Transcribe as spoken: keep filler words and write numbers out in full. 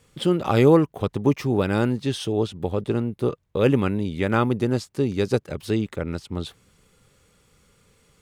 أمۍ سُنٛد عیول خوطبہٕ چھُ وَنان زِ سُہ اوس بہودرن تہٕ عالمن ینامہٕ دِنس تہٕ یزتھ افضٲیی کرنس منٛز